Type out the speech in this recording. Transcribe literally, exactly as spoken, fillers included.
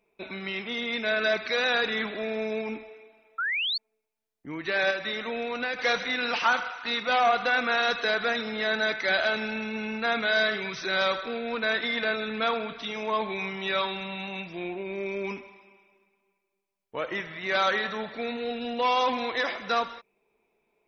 المؤمنين لكارهون يجادلونك في الحق بعدما تبين كأنما يساقون إلى الموت وهم ينظرون وإذ يعدكم الله إحدى